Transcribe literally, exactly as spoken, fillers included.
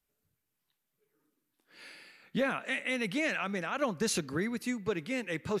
Yeah, and, and again, I mean, I don't disagree with you, but again, a post